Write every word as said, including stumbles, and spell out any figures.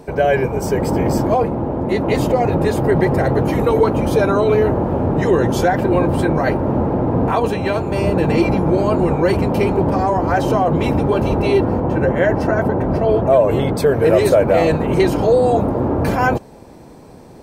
It died in the sixties. Oh, it, it started to disappear big time. But you know what you said earlier? You were exactly one hundred percent right. I was a young man in eighty-one when Reagan came to power. I saw immediately what he did to the air traffic control. Oh, he turned it upside down. And his whole concept